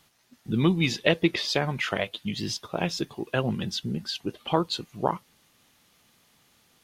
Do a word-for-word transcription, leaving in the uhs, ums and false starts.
The movie's epic soundtrack uses classical elements mixed with parts of rock.